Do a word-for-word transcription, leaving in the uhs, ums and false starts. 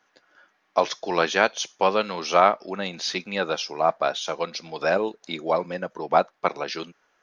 Els col·legiats poden usar una insígnia de solapa segons model igualment aprovat per la Junta.